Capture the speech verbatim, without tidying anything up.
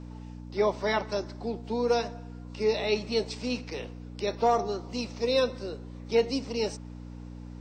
de oferta de cultura que a identifique, que a torne diferente, que a diferencia.